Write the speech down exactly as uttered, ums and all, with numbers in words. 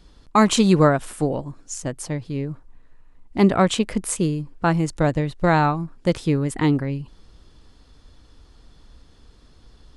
"Archie, you are a fool," said Sir Hugh, and Archie could see by his brother's brow that Hugh was angry.